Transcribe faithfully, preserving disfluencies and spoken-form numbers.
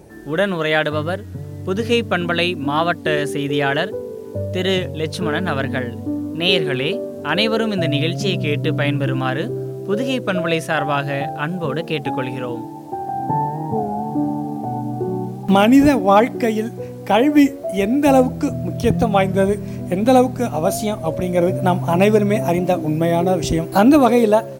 உடன் உரையாடுபவர் புதுகை பண்பலை மாவட்ட செய்தியாளர் திரு லட்சுமணன் அவர்கள். நேயர்களே, அனைவரும் இந்த நிகழ்ச்சியை கேட்டு பயன்பெறுமாறு புதுகை பண்பலை சார்பாக அன்போடு கேட்டுக்கொள்கிறோம். மனித வாழ்க்கையில் கல்வி எந்த அளவுக்கு முக்கியத்துவம் வாய்ந்தது, எந்த அளவுக்கு அவசியம் அப்படிங்கிறது நாம் அனைவருமே அறிந்த உண்மையான விஷயம். அந்த வகையில்